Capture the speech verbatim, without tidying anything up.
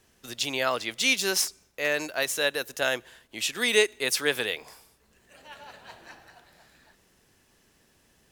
the genealogy of Jesus, and I said at the time, you should read it, it's riveting.